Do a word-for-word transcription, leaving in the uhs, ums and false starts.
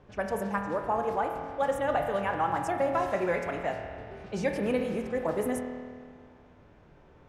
Rentals impact your quality of life? Let us know by filling out an online survey by February twenty-fifth. Is your community, youth group, or business